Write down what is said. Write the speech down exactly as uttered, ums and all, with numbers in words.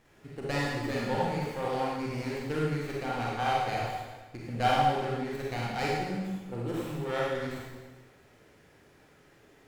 If the band has been involving for a long meeting, use their music on my podcast. You can download their music on iTunes or listen wherever you